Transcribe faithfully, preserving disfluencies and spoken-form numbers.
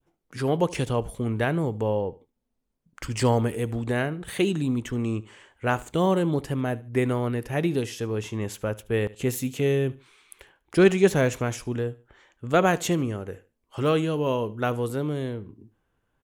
شما با کتاب خوندن و با تو جامعه بودن خیلی میتونی رفتار متمدنانه تری داشته باشی نسبت به کسی که جای دیگه سرش مشغوله و بچه میاره، حالا یا با لوازم